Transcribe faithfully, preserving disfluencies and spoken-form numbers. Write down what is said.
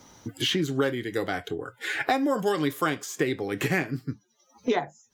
She's ready to go back to work. And more importantly, Frank's stable again. Yes.